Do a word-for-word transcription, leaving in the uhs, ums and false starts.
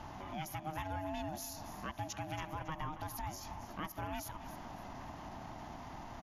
Este guvernul minus, atunci când vine vorba de autostrăzi. Ați promis-o?